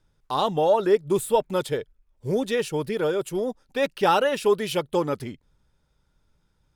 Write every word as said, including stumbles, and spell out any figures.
આ મોલ એક દુઃસ્વપ્ન છે. હું જે શોધી રહ્યો છું તે ક્યારેય શોધી શકતો નથી.